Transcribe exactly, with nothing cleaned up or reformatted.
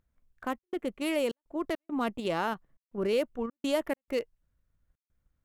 கட்டிலுக்கு கீழே எல்லாம் கூட்டவே மாட்டியா? ஒரே புழுதியா கிடக்கு.